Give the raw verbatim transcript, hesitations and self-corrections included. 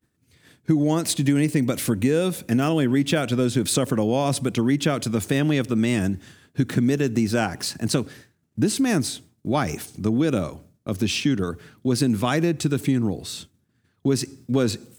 who wants to do anything but forgive and not only reach out to those who have suffered a loss, but to reach out to the family of the man who committed these acts. And so this man's wife, the widow of the shooter, was invited to the funerals, was, was